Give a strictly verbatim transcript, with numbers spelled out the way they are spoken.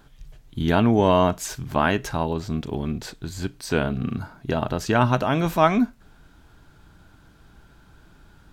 Januar zweitausendsiebzehn. Ja, das Jahr hat angefangen.